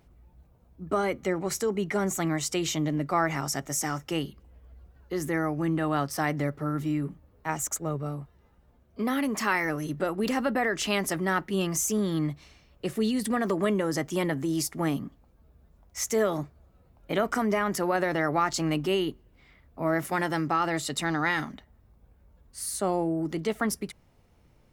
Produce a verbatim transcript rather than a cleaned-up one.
But there will still be gunslingers stationed in the guardhouse at the south gate. Is there a window outside their purview? Asks Lobo. Not entirely, but we'd have a better chance of not being seen if we used one of the windows at the end of the east wing. Still, it'll come down to whether they're watching the gate, or if one of them bothers to turn around. So, the difference between